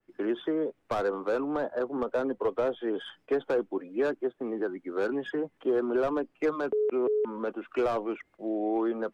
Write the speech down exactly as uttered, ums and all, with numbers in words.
κρίση, παρεμβαίνουμε, έχουμε κάνει προτάσεις και στα Υπουργεία και στην ίδια την κυβέρνηση και μιλάμε και με, με τους κλάδους που είναι